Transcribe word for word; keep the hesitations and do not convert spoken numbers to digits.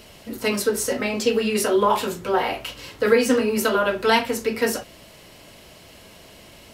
things with Sitman tea, we use a lot of black. The reason we use a lot of black is because